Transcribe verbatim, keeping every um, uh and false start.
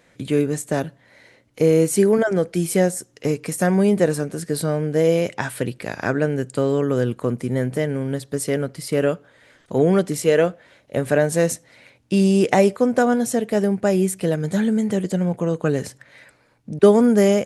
y yo iba a estar. Eh, sigo unas noticias eh, que están muy interesantes que son de África. Hablan de todo lo del continente en una especie de noticiero o un noticiero en francés. Y ahí contaban acerca de un país que lamentablemente ahorita no me acuerdo cuál es, donde